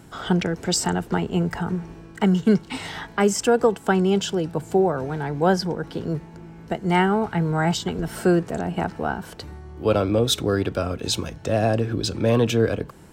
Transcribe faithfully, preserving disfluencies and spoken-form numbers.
one hundred percent of my income. I mean, I struggled financially before when I was working, but now I'm rationing the food that I have left. What I'm most worried about is my dad, who is a manager at a